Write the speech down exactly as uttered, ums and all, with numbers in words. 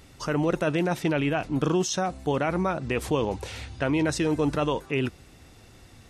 Mujer muerta de nacionalidad rusa por arma de fuego. También ha sido encontrado el